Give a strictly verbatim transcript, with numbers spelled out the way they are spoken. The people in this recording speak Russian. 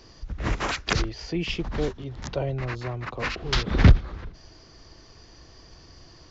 Три сыщика и тайна замка ужасов.